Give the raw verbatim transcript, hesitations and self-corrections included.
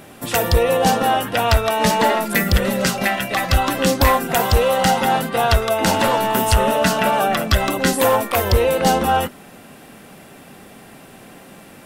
Katela bandaba, katela bandaba, ubon katela bandaba, ubon katela bandaba.